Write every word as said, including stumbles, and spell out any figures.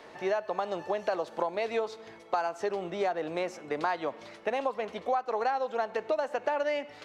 tomando en cuenta los promedios para hacer un día del mes de mayo. Tenemos veinticuatro grados durante toda esta tarde.